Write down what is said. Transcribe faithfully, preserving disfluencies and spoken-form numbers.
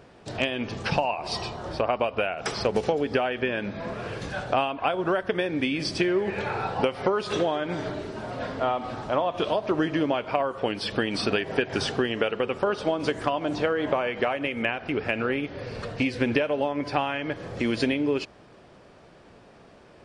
and cost. So how about that? So before we dive in, um, I would recommend these two. The first one, um, and I'll have, to, I'll have to redo my PowerPoint screen so they fit the screen better, but the first one's a commentary by a guy named Matthew Henry. He's been dead a long time. He was an English